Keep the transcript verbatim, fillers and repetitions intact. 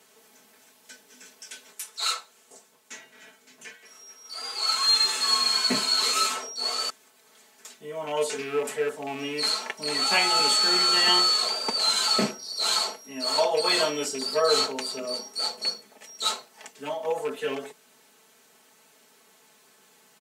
You want to also be real careful on these. When you're tightening the screws down, you know, all the weight on this is vertical, so don't overkill it.